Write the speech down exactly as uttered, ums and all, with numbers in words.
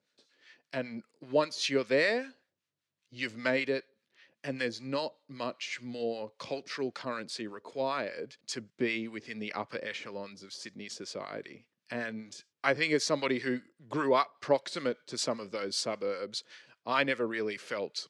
And once you're there, you've made it, and there's not much more cultural currency required to be within the upper echelons of Sydney society. And I think as somebody who grew up proximate to some of those suburbs, I never really felt